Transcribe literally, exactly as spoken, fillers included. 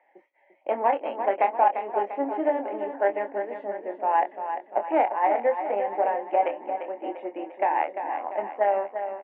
enlightening. Like, I thought you listened to them and you heard their positions and thought, okay, I understand what I'm getting with each of these guys now. And so